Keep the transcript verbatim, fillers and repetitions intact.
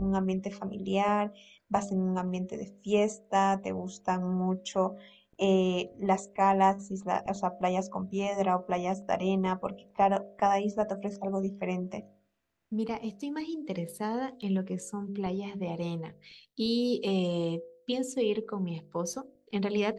un ambiente familiar, vas en un ambiente de fiesta, te gustan mucho eh, las calas, isla, o sea, playas con piedra o playas de arena, porque claro, cada isla te ofrece algo diferente. Mira, estoy más interesada en lo que son playas de arena y eh, pienso ir con mi esposo. En realidad